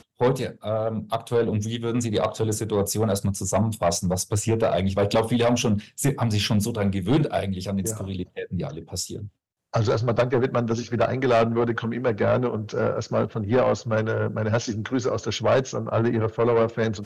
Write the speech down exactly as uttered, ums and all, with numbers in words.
heute ähm, aktuell und wie würden Sie die aktuelle Situation erstmal zusammenfassen? Was passiert da eigentlich? Weil ich glaube, viele haben, schon, haben sich schon so dran gewöhnt eigentlich an den ja. Skurrilitäten, die alle passieren. Also erstmal danke, Herr Wittmann, dass ich wieder eingeladen wurde. Ich komme immer gerne und äh, erstmal von hier aus meine, meine herzlichen Grüße aus der Schweiz an alle Ihre Follower, Fans und